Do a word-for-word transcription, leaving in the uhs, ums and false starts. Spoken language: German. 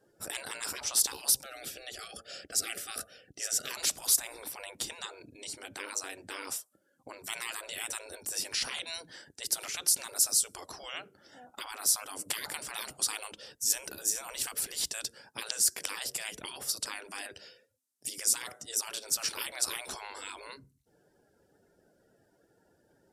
Nach Abschluss der Ausbildung finde ich auch, dass einfach dieses Anspruchsdenken von den Kindern nicht mehr da sein darf. Und wenn halt dann die Eltern sich entscheiden, dich zu unterstützen, dann ist das super cool. Aber das sollte auf gar keinen Fall der Anspruch sein. Und sie sind, sie sind auch nicht verpflichtet, alles gleichgerecht aufzuteilen, weil, wie gesagt, ihr solltet inzwischen ein eigenes Einkommen haben.